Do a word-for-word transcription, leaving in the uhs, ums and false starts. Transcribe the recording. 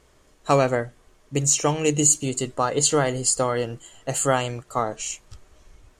However, been strongly disputed by Israeli historian Ephraim Karsh.